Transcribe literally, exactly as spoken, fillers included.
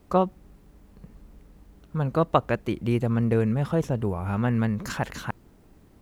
ก็มันก็ปกติดีแต่มันเดินไม่ค่อยสะดวกครับมันมันขัดขัด